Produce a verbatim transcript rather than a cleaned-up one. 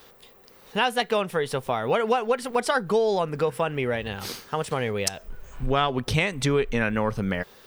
How's that going for you so far? What what what's what's our goal on the GoFundMe right now? How much money are we at? Well, we can't do it in a North America.